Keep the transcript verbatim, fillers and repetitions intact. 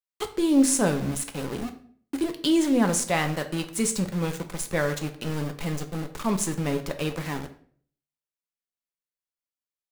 That being so, Miss Cayley, you can easily understand that the existing commercial prosperity of England depends upon the promises made to Abraham.